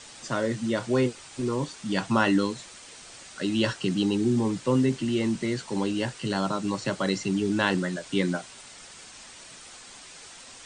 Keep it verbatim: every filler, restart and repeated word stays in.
¿sabes? Días buenos, días malos. Hay días que vienen un montón de clientes, como hay días que la verdad no se aparece ni un alma en la tienda.